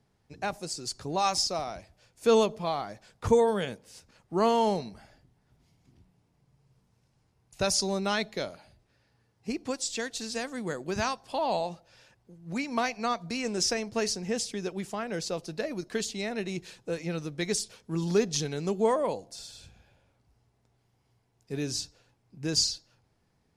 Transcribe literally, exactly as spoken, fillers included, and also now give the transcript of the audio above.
Ephesus, Colossae, Philippi, Corinth, Rome, Thessalonica. He puts churches everywhere. Without Paul, we might not be in the same place in history that we find ourselves today with Christianity, uh, you know, the biggest religion in the world. It is this